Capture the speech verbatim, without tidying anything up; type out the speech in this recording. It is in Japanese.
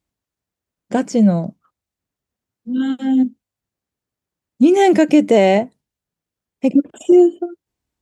ガチの。うーん。にねんかけて？え、学生さん